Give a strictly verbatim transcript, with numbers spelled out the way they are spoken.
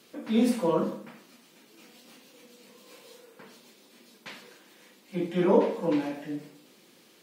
is called heterochromatin.